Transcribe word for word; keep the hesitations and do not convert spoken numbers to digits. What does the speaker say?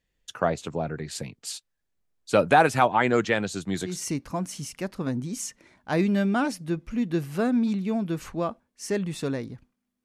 Christ of Latter-day Saints. So that is how I know Janis's music. C trente-six quatre-vingt-dix a une masse de plus de vingt millions de fois celle du Soleil.